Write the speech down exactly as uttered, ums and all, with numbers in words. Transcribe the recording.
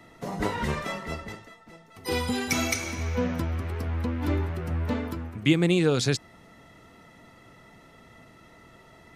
Bienvenidos.